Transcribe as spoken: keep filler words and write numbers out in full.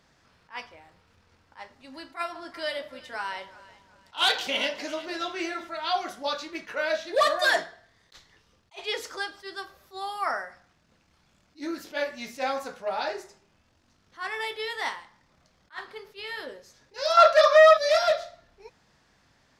I can. I, we probably could if we tried. I can't, because they'll be, they'll be here for hours watching me crash and What burn. the? I just clipped through the floor. You expect, you sound surprised? How did I do that? I'm confused. No, don't go off the edge!